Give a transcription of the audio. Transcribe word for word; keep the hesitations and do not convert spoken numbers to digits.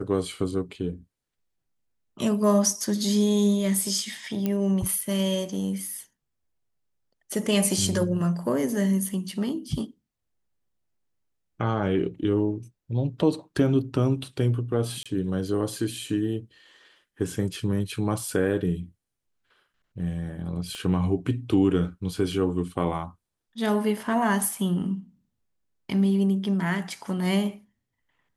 Você gosta de fazer o quê? Eu gosto de assistir filmes, séries. Você tem assistido Hum. alguma coisa recentemente? Ah, eu, eu não tô tendo tanto tempo para assistir, mas eu assisti recentemente uma série. É, ela se chama Ruptura. Não sei se já ouviu falar. Já ouvi falar, assim, é meio enigmático, né?